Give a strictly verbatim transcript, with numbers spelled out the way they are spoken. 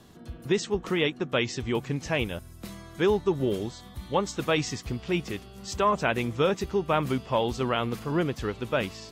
This will create the base of your container. Build the walls. Once the base is completed, start adding vertical bamboo poles around the perimeter of the base.